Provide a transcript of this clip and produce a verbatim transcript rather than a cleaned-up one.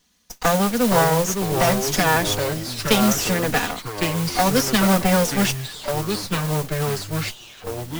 All over the walls, beds trashed, things strewn about. All the snowmobiles were all the snowmobiles were all the